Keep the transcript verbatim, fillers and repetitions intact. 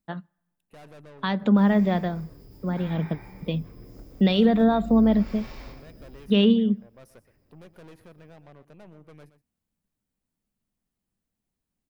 क्या ज्यादा हो गया? आज तुम्हारा ज्यादा, तुम्हारी हरकतें नहीं बर्दाश्त हुआ मेरे से। तुम्हें कलेश करने यही होते हैं बस। तुम्हें कलेश करने का मन होता है ना, मुंह पे मैं